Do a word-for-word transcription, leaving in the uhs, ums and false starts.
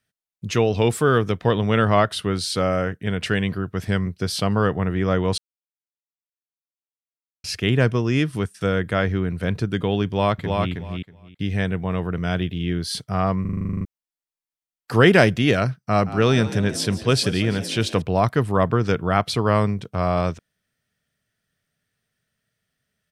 Joel Hofer of the Portland Winterhawks was uh, in a training group with him this summer at one of Eli Wilson's skate, I believe, with the guy who invented the goalie block, block and, he, and he, he handed one over to Maddie to use. Um, great idea, uh, brilliant uh, in its simplicity, and it's just a block of rubber that wraps around uh,